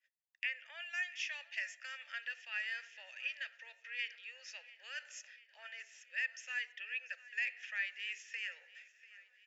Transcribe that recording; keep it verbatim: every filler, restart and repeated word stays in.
An online shop has come under fire for inappropriate use of words on its website during the Black Friday sale.